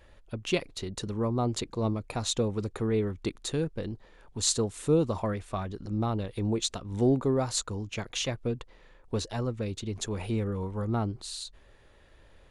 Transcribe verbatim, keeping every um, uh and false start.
objected to the romantic glamour cast over the career of Dick Turpin, was still further horrified at the manner in which that vulgar rascal, Jack Sheppard, was elevated into a hero of romance.